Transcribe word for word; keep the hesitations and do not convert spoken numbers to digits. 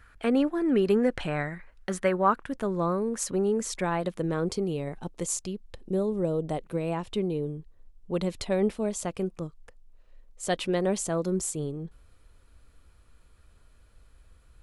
Anyone meeting the pair, as they walked with the long, swinging stride of the mountaineer up the steep mill road that gray afternoon, would have turned for a second look. Such men are seldom seen.